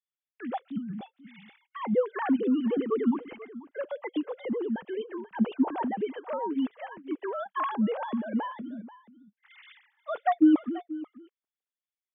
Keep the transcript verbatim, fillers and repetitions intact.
Dúfam, že nikto nebude musieť. Proto taky potrebujú maturitu, abych mohla na vysokou získat titul a byla normální. Ostatní